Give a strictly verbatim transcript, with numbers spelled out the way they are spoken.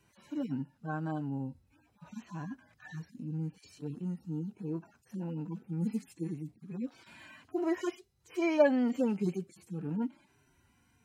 실은 마마무 회사 가수 이민수 씨와 인순이 배우 박찬원과 김민석 씨를 해주고요. 천구백사십칠 년생 돼지피솔은